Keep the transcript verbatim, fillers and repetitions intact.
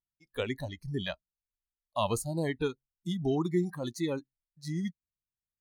ഈ കളി കളിക്കുന്നില്ല. അവസാനായിട്ട് ഈ ബോഡ് ഗെയിം കളിച്ചയാൾ ജീവി